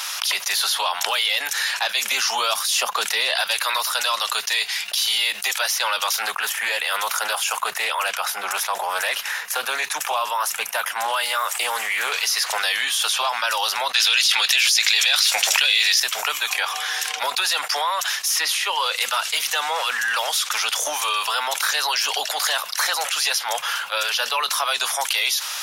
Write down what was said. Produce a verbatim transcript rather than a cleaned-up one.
qui était ce soir moyenne, avec des joueurs surcotés, avec un entraîneur d'un côté qui est dépassé en la personne de Claude Puel et un entraîneur surcoté en la personne de Jocelyn Gourvenec. Ça donnait tout pour avoir un spectacle moyen et ennuyeux, et c'est ce qu'on a eu ce soir malheureusement. Désolé Timothée, je sais que les Verts sont ton club et c'est ton club de cœur. Mon deuxième point, c'est sur eh ben, évidemment Lens, que je trouve vraiment très, au contraire très enthousiasmant. Euh, j'adore le travail de Franck Hayes.